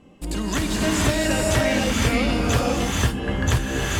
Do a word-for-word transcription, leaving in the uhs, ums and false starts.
To reach the state of dream.